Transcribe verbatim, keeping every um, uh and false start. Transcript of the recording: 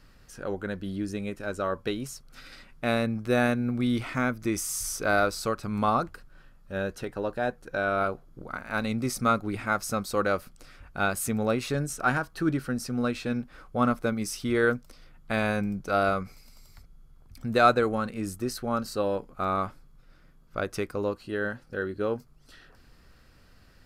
So we're going to be using it as our base. And then we have this uh, sort of mug. Uh, take a look at, uh, and in this mug we have some sort of uh, simulations. I have two different simulations. One of them is here, and uh, the other one is this one. So uh, if I take a look here, there we go.